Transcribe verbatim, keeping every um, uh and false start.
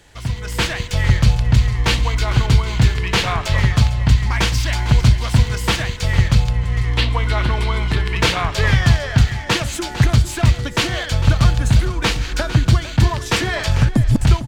Guess who comes out the camp? The undisputed heavyweight box champ.